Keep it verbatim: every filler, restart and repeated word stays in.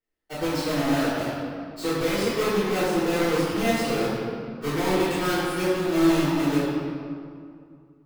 happens from America. So basically, because there was cancer, they're going to turn fifty-nine into